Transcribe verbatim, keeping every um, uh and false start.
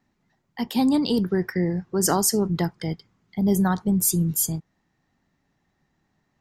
A Kenyan aid worker was also abducted and has not been seen since.